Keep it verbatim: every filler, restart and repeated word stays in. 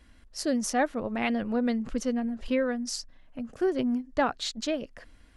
Soon several men and women put in an appearance, including Dutch Jake.